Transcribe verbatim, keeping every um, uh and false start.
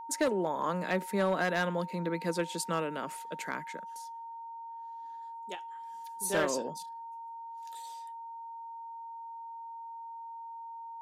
Let's get long, I feel, at Animal Kingdom because there's just not enough attractions. Yeah. So...